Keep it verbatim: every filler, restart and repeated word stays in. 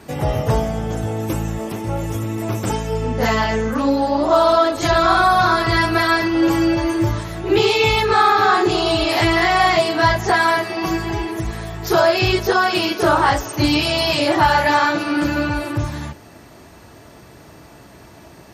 در روح و جان من میمانی ای وطن، تویی تویی تو هستی حرم.